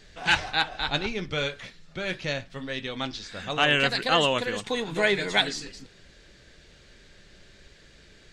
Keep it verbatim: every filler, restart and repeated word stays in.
And Ian Burke, Burke from Radio Manchester. Hello, Hi, can, I, can, Hello I, can I just pull you very, very